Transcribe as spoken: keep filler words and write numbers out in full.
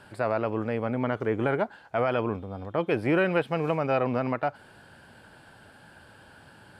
It's available ఉన్నాయి. ఇవన్నీ మనకు రెగ్యులర్గా అవైలబుల్ ఉంటుంది అనమాట. ఓకే, జీరో ఇన్వెస్ట్మెంట్ కూడా మన దగ్గర ఉందన్నమాట.